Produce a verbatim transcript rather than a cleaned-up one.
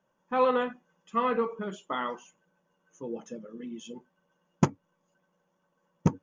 Helena tied up her spouse for whatever reason.